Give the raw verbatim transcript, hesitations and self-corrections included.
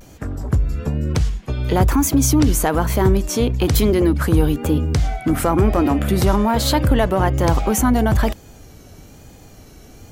La transmission du savoir-faire métier est une de nos priorités. Nous formons pendant plusieurs mois chaque collaborateur au sein de notre activité.